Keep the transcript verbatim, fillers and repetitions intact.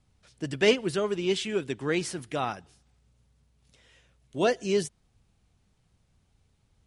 The debate was over the issue of the grace of God. What is